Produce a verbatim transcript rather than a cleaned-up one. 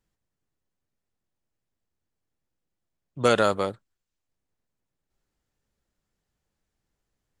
बराबर।